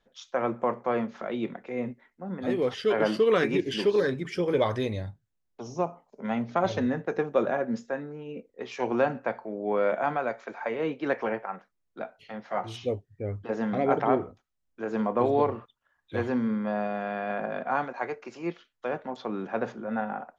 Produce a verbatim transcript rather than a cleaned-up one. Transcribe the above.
تشتغل بارت تايم في اي مكان، المهم ان انت ايوه، الشغل تشتغل الشغل تجيب هيجيب الشغل فلوس. هيجيب شغل بعدين يعني. بالظبط، ما ينفعش ان ايوه. انت تفضل قاعد مستني شغلانتك واملك في الحياة يجي لك لغاية عندك. لا، ما ينفعش. بالظبط كده. انا لازم اتعب، برضو. لازم بالظبط. ادور، صح. لازم آه، اعمل حاجات كتير لغاية ما اوصل للهدف اللي انا